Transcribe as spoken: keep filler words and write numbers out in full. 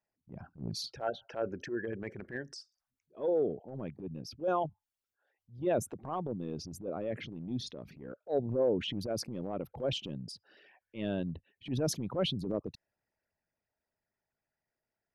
yeah, it was Todd, Todd, the tour guide, make an appearance. Oh, oh my goodness. Well, yes. The problem is, is that I actually knew stuff here. Although she was asking me a lot of questions, and she was asking me questions about the